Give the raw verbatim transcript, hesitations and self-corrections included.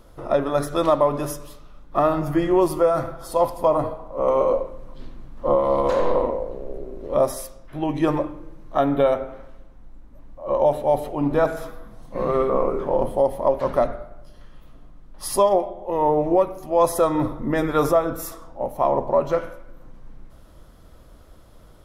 I will explain about this. And we use the software uh, uh, as plugin and uh, of, of Undeath uh, of, of AutoCAD. So uh, what was the main results of our project?